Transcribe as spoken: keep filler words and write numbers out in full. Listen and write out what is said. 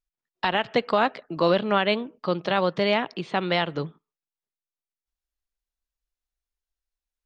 Arartekoak Gobernuaren kontraboterea izan behar du.